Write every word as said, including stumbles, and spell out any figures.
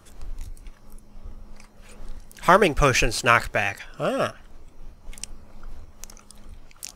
Harming potions knockback. Ah.